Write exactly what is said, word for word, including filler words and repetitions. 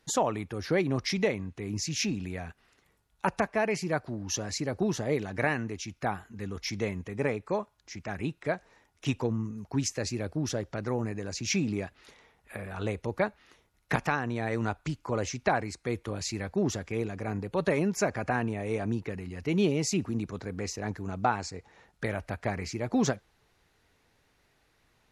solito, cioè in Occidente, in Sicilia, attaccare Siracusa. Siracusa è la grande città dell'Occidente greco, città ricca. Chi conquista Siracusa è padrone della Sicilia eh, all'epoca. Catania è una piccola città rispetto a Siracusa, che è la grande potenza. Catania è amica degli ateniesi, quindi potrebbe essere anche una base per attaccare Siracusa.